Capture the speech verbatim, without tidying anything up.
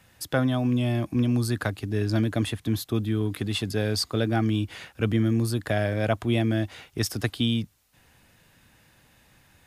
Spełnia u mnie, u mnie muzyka, kiedy zamykam się w tym studiu, kiedy siedzę z kolegami, robimy muzykę, rapujemy. Jest to taki